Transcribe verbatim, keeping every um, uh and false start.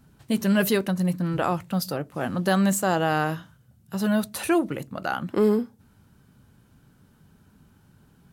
nittonhundrafjorton till nittonhundraarton står det på den. Och den är så här, alltså den är otroligt modern. Mm.